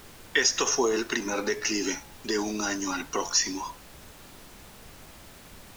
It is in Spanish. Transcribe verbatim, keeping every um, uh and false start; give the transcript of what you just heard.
Esto fue el primer declive, de un año al próximo.